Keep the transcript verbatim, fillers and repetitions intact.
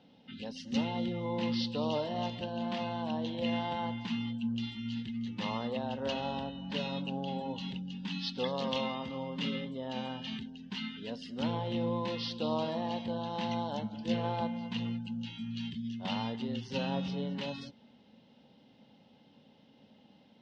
Я знаю, что это яд, но я рад тому, что он у меня. Я знаю, что этот гад обязательно